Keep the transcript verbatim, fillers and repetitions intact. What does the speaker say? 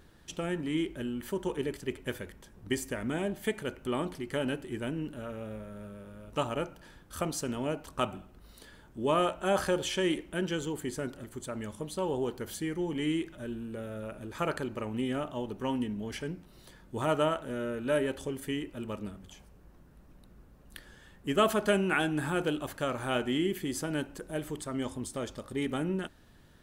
اينشتاين للفوتو إلكتريك إفكت باستعمال فكرة بلانك اللي كانت إذن آه ظهرت خمس سنوات قبل. وآخر شيء أنجزه في سنة ألف وتسعمئة وخمسة وهو تفسيره للحركة البراونية أو the Brownian motion، وهذا آه لا يدخل في البرنامج. إضافة عن هذا الأفكار هذه في سنة ألف وتسعمئة وخمسة عشر تقريبا